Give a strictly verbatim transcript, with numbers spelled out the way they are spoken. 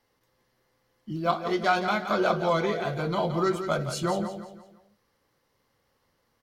Il a également collaboré à de nombreuses parutions.